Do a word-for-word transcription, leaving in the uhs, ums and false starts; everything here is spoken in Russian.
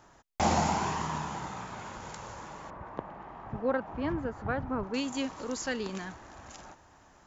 город пенза свадьба выйди русалина